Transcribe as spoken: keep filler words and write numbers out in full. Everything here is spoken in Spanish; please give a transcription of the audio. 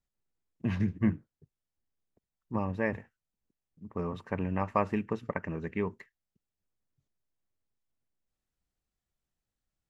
Vamos a ver. Voy a buscarle una fácil pues para que no se equivoque.